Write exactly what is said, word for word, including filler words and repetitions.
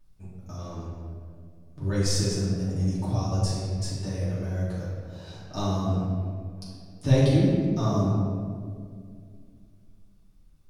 um, racism and inequality today in America. Um, thank you. Um,